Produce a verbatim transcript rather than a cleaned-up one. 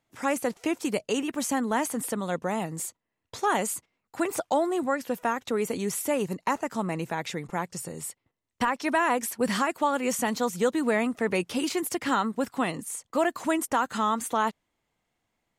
Priced at fifty to eighty percent less than similar brands. Plus, Quince only works with factories that use safe and ethical manufacturing practices. Pack your bags with high-quality essentials you'll be wearing for vacations to come with Quince. Go to quince dot com slash